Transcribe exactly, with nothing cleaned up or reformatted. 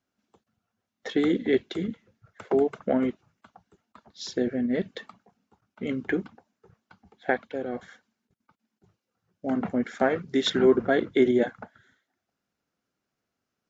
three eighty-four point seven eight into factor of one point five, this load by area.